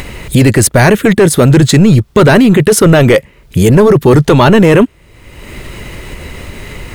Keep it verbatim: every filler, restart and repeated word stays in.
இதுக்கு spare filters வந்துருச்சுன்னு இப்பதான் என்கிட்ட சொன்னாங்க. என்ன ஒரு பொருத்தமான நேரம்.